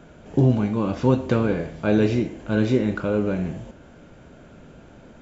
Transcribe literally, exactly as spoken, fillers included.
oh my god I forgot to tell eh I legit I legit am colour blind eh